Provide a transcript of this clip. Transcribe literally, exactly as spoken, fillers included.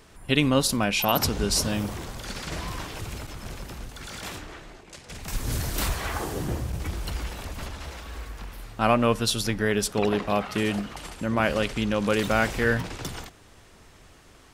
hitting most of my shots with this thing. I don't know if this was the greatest Goldie Pop, dude. There might like be nobody back here.